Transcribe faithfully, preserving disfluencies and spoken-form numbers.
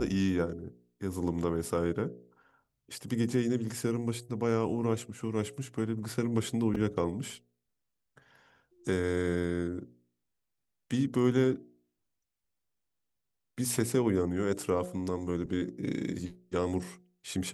da iyi yani, yazılımda vesaire. İşte bir gece yine bilgisayarın başında bayağı uğraşmış uğraşmış, böyle bilgisayarın başında uyuyakalmış. Ee, bir böyle bir sese uyanıyor etrafından, böyle bir e, yağmur, şimşek